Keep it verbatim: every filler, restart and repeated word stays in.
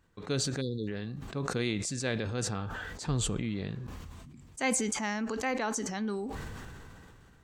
各式各样的人都可以自在的喝茶，畅所欲言。在紫藤不代表紫藤庐。